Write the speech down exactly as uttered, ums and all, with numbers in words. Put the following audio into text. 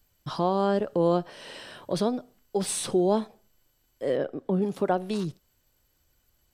har, og, og sånn. Og så, uh, og hun får da vite